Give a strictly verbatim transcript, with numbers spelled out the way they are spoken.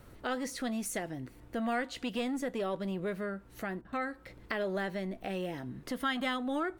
August twenty-seventh. The march begins at the Albany Riverfront Park at eleven a.m. To find out more,